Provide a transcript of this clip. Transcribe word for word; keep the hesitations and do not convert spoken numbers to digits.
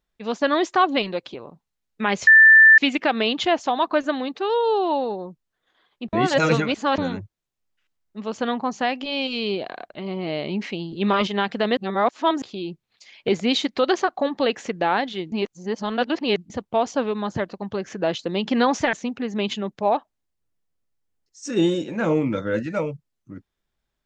E você não está vendo aquilo. Mas fisicamente é só uma coisa muito. Então, é, Nitidamente, né? Você não consegue, é, enfim, imaginar que da mesma maior forma que existe toda essa complexidade, você possa ver uma certa complexidade também, que não será simplesmente no pó. Sim, não, na verdade não.